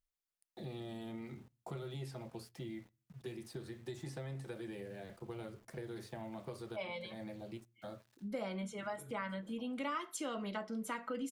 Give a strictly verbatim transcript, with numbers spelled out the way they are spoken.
Ehm, quello lì sono posti deliziosi, decisamente da vedere, ecco, quella credo che sia una cosa da mettere Bene. nella lista. Bene, Sebastiano, ti ringrazio, mi hai dato un sacco di